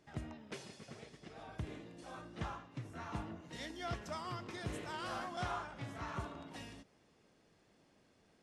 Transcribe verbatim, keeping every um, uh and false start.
In your darkest hour.